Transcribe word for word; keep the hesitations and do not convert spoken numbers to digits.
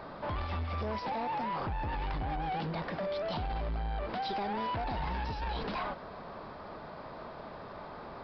した後もたまに連絡が来て、気が向いたらランチしていた。